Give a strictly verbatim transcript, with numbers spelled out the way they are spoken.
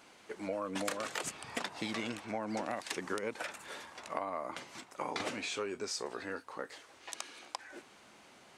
Get more and more heating, more and more off the grid. Uh, oh, let me show you this over here quick.